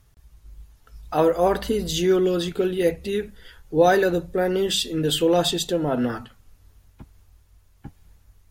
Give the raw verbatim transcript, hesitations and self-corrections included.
Our Earth is geologically active, while other planets in the Solar System are not.